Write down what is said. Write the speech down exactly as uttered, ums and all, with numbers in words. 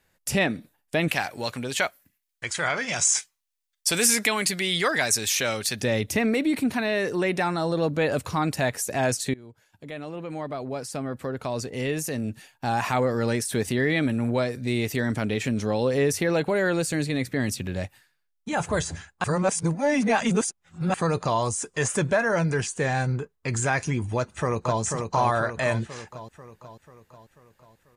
Tim, Venkat, welcome to the show. Thanks for having us. So this is going to be your guys' show today. Tim, maybe you can kind of lay down a little bit of context as to, again, a little bit more about what Summer Protocols is and uh, how it relates to Ethereum and what the Ethereum Foundation's role is here. Like, what are our listeners going to experience here today? Yeah, of course. For us, the way now use protocols is to better understand exactly what protocols, what protocol, are protocol, and protocol, protocol, protocol, protocol, protocol.